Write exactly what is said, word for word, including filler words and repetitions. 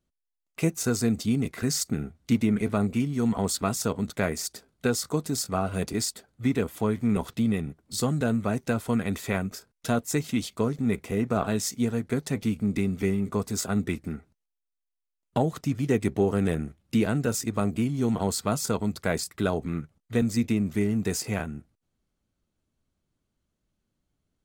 Ketzer sind jene Christen, die dem Evangelium aus Wasser und Geist, das Gottes Wahrheit ist, weder folgen noch dienen, sondern weit davon entfernt, tatsächlich goldene Kälber als ihre Götter gegen den Willen Gottes anbeten. Auch die Wiedergeborenen, die an das Evangelium aus Wasser und Geist glauben, wenn sie den Willen des Herrn